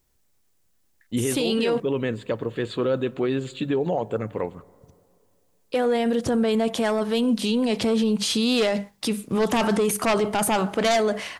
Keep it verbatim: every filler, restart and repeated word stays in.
E Sim, resolveu, eu, pelo menos, que a professora depois te deu nota na prova. eu lembro também daquela vendinha que a gente ia, que voltava da escola e passava por ela.